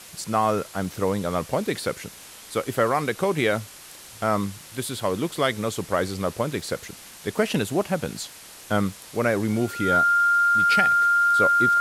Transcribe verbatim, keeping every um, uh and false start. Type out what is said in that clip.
it's null, I'm throwing a null pointer exception. So if I run the code here, um, this is how it looks like, no surprises, null pointer exception. The question is, what happens um, when I remove here the check? So if